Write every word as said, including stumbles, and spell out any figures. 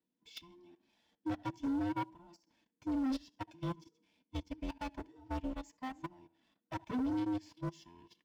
На один мой вопрос ты не можешь ответить. Я тебе это говорю, рассказываю, а ты меня не слушаешь.